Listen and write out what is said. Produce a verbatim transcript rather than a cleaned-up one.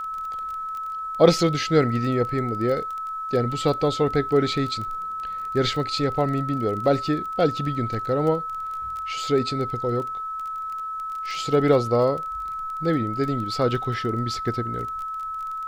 Ara sıra düşünüyorum gideyim yapayım mı diye. Yani bu saatten sonra pek böyle şey için, yarışmak için yapar mıyım bilmiyorum. Belki belki bir gün tekrar ama şu sıra içinde pek o yok. Şu sıra biraz daha ne bileyim dediğim gibi sadece koşuyorum, bisiklete biniyorum.